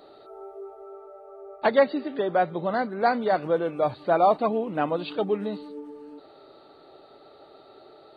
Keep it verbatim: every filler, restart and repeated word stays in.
اگر کسی غیبت بکند لم یقبل الله صلاته، نمازش قبول نیست.